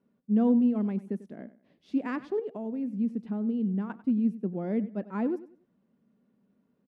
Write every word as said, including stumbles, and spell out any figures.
know me or my sister. She actually always used to tell me not to use the word, but I was